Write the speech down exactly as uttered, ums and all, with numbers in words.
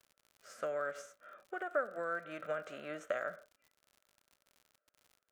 source, whatever word you'd want to use there.